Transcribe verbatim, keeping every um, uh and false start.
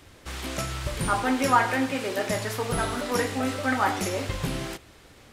आपण जे वाटण केलेलं त्याच्यासोबत आपण थोडे कुळीथ पण वाटले.